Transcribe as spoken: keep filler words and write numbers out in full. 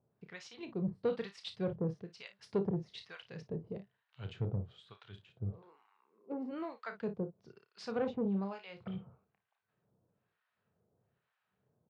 И красильнику сто тридцать четвёртая статья. сто тридцать четвёртая статья. А что там в сто тридцать четвёртой? Ну, как этот, совращение малолетних.